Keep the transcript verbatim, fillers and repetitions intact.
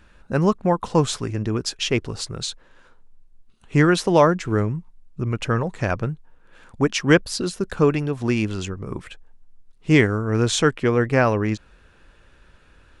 and look more closely into its shapelessness. Here is the large room, the maternal cabin, which rips as the coating of leaves is removed. Here are the circular galleries